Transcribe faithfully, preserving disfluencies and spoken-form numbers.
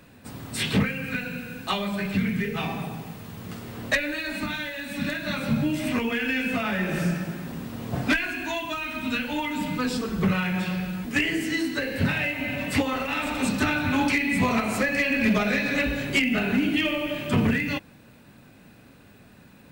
strengthen our security arm. N S I S, let us move from N S I S. Let's go back to the old special branch. This is the time for us to start looking for a second liberation in the region to bring